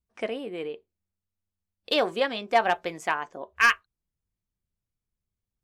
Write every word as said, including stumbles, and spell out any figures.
credere. E ovviamente avrà pensato, ah,